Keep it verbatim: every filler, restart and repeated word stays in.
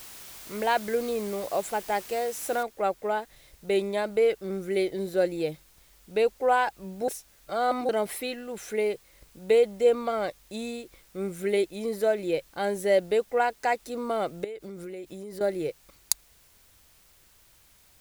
mlabluninu ofatake sran kura-kura benyan be mvle nzolie bekura bus amran filufle bedema i mvle inzolie anze bekura kakima be mvle inzolie